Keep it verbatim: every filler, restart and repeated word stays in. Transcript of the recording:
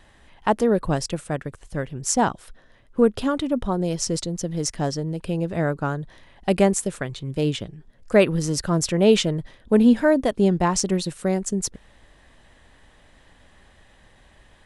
at the request of Frederick the Third himself, who had counted upon the assistance of his cousin, the King of Aragon, against the French invasion. Great was his consternation when he heard that the ambassadors of France and Spain